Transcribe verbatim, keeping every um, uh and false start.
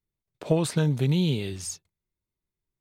Porcelain veneers.